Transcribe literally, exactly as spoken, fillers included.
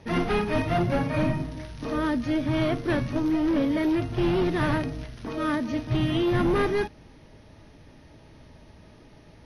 आज है प्रथम मिलन की रात, आज की अमर